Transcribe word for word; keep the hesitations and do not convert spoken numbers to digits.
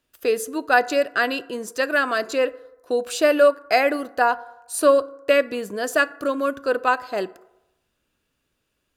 फेसबुकाचेर आनी इंस्टाग्रामाचेर खुबशे लोक एड उरता सो ते बिजनसाक प्रोमोट करपाक हेल्प